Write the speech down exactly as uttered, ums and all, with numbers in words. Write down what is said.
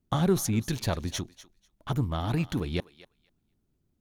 ആരോ സീറ്റിൽ ഛർദ്ദിച്ചു. അത് നാറീട്ടു വയ്യ.